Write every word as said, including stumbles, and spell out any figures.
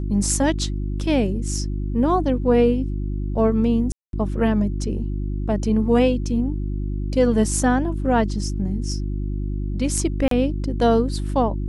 In such case, no other way or means of remedy, but in waiting till the Sun of Righteousness dissipate those faults